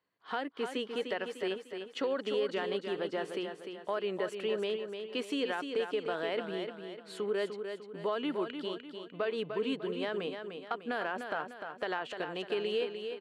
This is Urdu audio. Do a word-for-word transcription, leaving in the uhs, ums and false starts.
ہر کسی کی طرف سے چھوڑ دیے جانے کی وجہ سے اور انڈسٹری میں کسی رابطے کے بغیر بھی سورج بالی ووڈ کی بڑی بری دنیا میں اپنا راستہ تلاش کرنے کے لیے